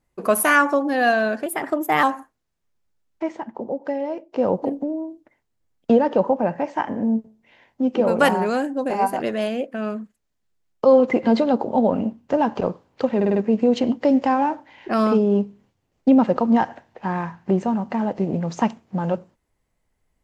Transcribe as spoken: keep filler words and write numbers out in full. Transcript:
Có sao không hay là khách sạn không sao? Khách sạn cũng ok đấy, kiểu cũng Ừ. ý là kiểu không phải là khách sạn như Vớ kiểu vẩn đúng là không? Không phải khách sạn à, bé bé. Ờ. ừ thì nói chung là cũng ổn, tức là kiểu tôi thấy review trên Booking cao lắm. Ờ. Thì nhưng mà phải công nhận là lý do nó cao là vì nó sạch mà nó